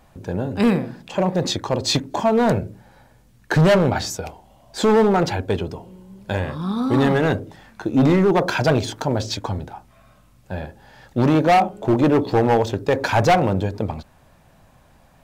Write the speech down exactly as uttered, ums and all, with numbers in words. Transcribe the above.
때는 음. 촬영 때는 직화로 직화는 그냥 맛있어요. 수분만 잘 빼줘도. 네. 아. 왜냐면은 그 인류가 가장 익숙한 맛이 직화입니다. 네. 우리가 고기를 구워 먹었을 때 가장 먼저 했던 방식.